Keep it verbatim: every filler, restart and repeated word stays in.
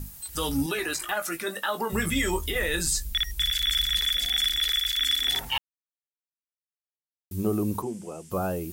The latest African album review is Nolumkumbwa by